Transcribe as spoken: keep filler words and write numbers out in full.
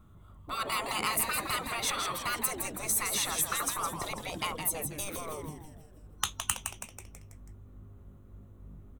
but dem dey expect temperature of thirty degrees Celsius start from three p m till evening.